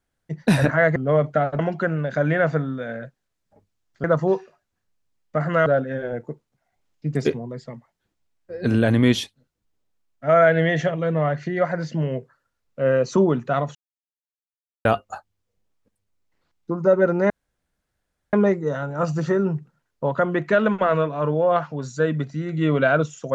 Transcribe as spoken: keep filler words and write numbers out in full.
يعني حاجه اللي هو بتاع ممكن خلينا في ال- كده فوق. فاحنا نسيت اسمه الله يسامحك. الانيميشن. اه انيميشن، الله ينور عليك. في واحد اسمه آه سول، تعرف لا. سول؟ ده برنامج، يعني قصدي فيلم. هو كان بيتكلم عن الارواح وازاي بتيجي والعيال الصغيره